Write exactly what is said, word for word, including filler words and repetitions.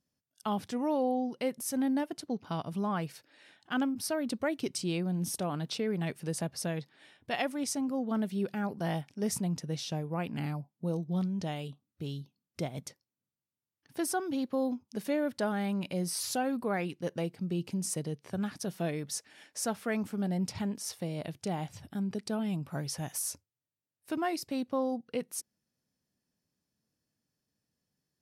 After all, it's an inevitable part of life, and I'm sorry to break it to you and start on a cheery note for this episode, but every single one of you out there listening to this show right now will one day be dead. For some people, the fear of dying is so great that they can be considered thanatophobes, suffering from an intense fear of death and the dying process. For most people, it's